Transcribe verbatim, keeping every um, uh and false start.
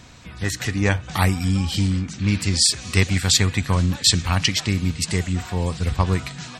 his career, that is he made his debut for Celtic on St Patrick's Day, made his debut for the Republic